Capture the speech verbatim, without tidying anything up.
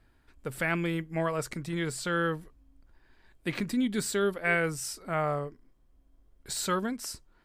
The family more or less continue to serve. They continue to serve as uh, servants